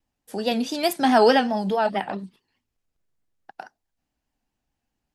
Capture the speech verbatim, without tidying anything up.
يعني في ناس مهولة الموضوع ده قوي.